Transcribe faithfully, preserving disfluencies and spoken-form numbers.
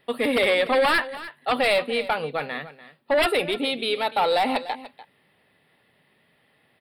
โอเคเพราะว่าโอเคพี่ฟังหนูก่อนนะเพราะว่าสิ่งที่พี่บีมาตอนแรกอะ